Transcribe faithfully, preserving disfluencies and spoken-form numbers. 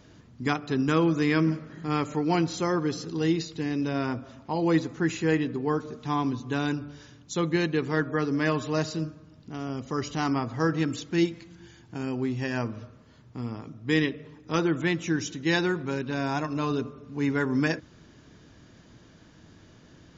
got to know them uh, for one service at least, and uh, always appreciated the work that Tom has done. So good to have heard Brother Mel's lesson. Uh, first time I've heard him speak. Uh, we have uh, been at other ventures together, but uh, I don't know that we've ever met.